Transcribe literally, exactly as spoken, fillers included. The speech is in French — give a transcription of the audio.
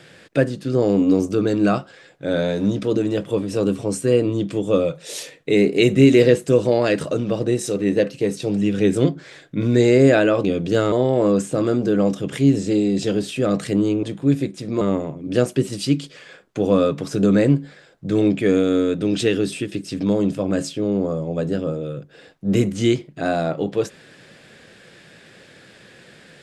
Pas du tout dans, dans ce domaine-là, euh, ni pour devenir professeur de français, ni pour euh, a- aider les restaurants à être onboardés sur des applications de livraison. Mais alors, euh, bien au sein même de l'entreprise, j'ai, j'ai reçu un training, du coup, effectivement, bien spécifique pour, euh, pour ce domaine. Donc, euh, donc j'ai reçu effectivement une formation, euh, on va dire, euh, dédiée à- au poste.